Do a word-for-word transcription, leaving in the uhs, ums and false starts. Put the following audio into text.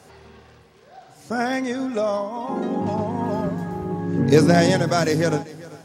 Thank you, Lord. Is there anybody here today?